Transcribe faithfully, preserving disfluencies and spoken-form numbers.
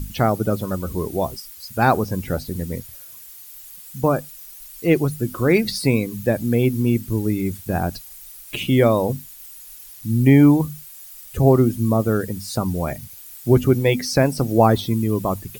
child that doesn't remember who it was. So that was interesting to me. But it was the grave scene that made me believe that Kyo knew Toru's mother in some way, which would make sense of why she knew about the